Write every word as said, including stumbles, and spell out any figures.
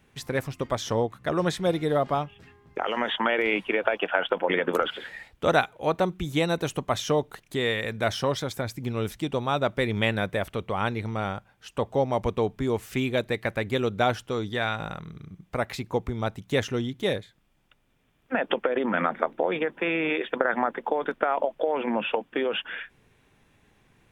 Επιστρέφουν στο Πασόκ. Καλό μεσημέρι, κύριε Παπά. Καλό μεσημέρι, κύριε Τάκη. Ευχαριστώ πολύ για την πρόσκληση. Τώρα, όταν πηγαίνατε στο Πασόκ και εντασσόσασταν στην κοινοβουλευτική του ομάδα, περιμένατε αυτό το άνοιγμα στο κόμμα από το οποίο φύγατε, καταγγέλλοντάς το για πραξικοπηματικές λογικές? Ναι, το περίμενα θα πω, γιατί στην πραγματικότητα ο κόσμος ο οποίος